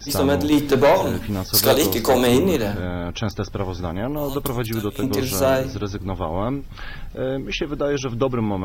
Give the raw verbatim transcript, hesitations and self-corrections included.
som ett litet barn skal ikke komme inn i det. Częste sprawozdania no, doprowadziły do tego, że zrezygnowałem. Mi się wydaje, że w dobrym momencie